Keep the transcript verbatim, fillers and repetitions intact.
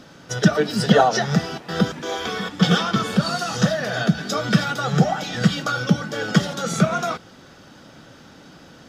für diese Jahre.